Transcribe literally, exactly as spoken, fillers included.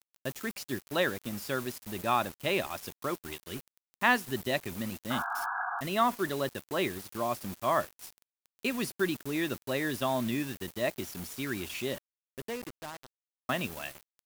A trickster cleric in service to the god of chaos appropriately has the deck of many things, and he offered to let the players draw some cards. It was pretty clear the players all knew that the deck is some serious shit, but they decided anyway.